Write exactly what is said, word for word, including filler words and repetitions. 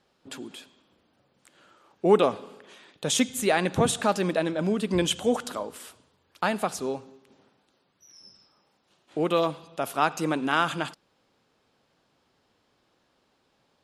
tut. Oder da schickt sie eine Postkarte mit einem ermutigenden Spruch drauf. Einfach so. Oder da fragt jemand nach, nach